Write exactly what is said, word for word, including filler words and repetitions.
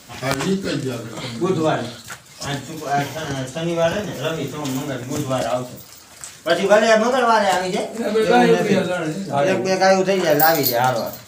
બુધવારે શનિવારે ને રવિ સોમ મંગળ બુધવારે આવશે પછી ભલે મંગળવારે આવી જાય એક બે ગાયું થઈ જાય લાવી જાય હારવાર